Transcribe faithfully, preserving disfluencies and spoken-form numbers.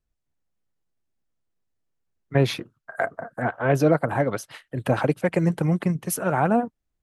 ماشي. ع- ع- عايز اقول لك على حاجه، بس انت خليك فاكر ان انت ممكن تسال على